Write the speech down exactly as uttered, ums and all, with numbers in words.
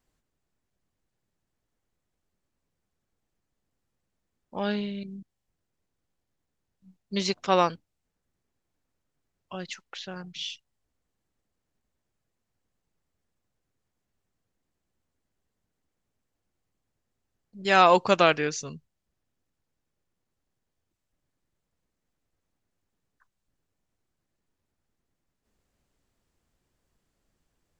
Ay, müzik falan. Ay çok güzelmiş. Ya o kadar diyorsun.